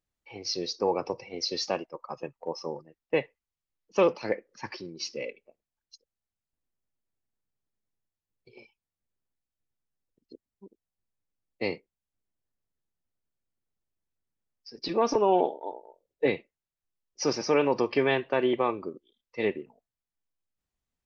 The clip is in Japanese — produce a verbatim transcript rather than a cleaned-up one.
編集し、動画撮って編集したりとか、全部構想を練って、それをた作品にして、みたいな感じで。ええ、ええ、そう自分はその、ええ、そうですね、それのドキュメンタリー番組、テレビの